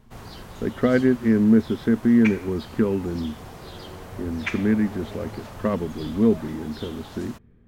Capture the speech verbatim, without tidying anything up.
They tried it in Mississippi and it was killed in, in committee, just like it probably will be in Tennessee.